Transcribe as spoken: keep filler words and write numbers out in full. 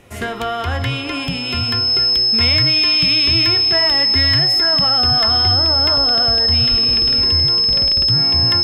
सवारी मेरी पैज सवारी।